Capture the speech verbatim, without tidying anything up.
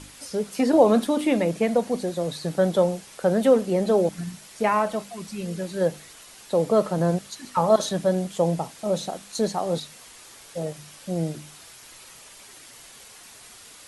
十，其实我们出去每天都不止走十分钟，可能就连着我们家这附近，就是走个可能至少二十分钟吧，二十至少二十。对，嗯。